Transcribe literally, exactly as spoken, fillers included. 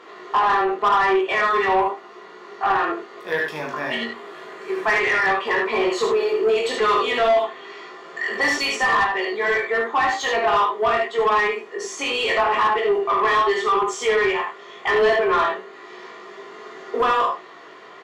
um, by aerial um, air campaign. By an aerial campaign. So we need to go, you know, this needs to happen. Your your question about what do I see about happening around Israel and Syria and Lebanon. Well,